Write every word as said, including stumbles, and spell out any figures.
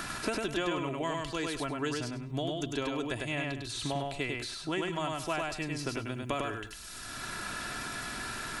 Set the dough in a warm place when risen. Mold the dough with the hand into small cakes. Lay them on flat tins that have been buttered.